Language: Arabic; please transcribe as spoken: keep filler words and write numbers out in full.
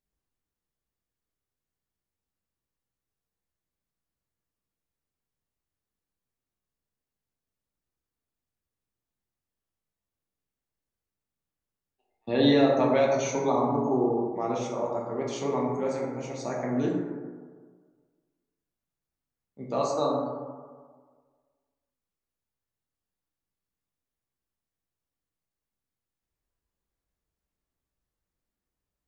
هي طبيعة الشغل عندكم، معلش أقطع، طبيعة الشغل عندكم لازم اتناشر ساعة كاملين؟ أنت أصلا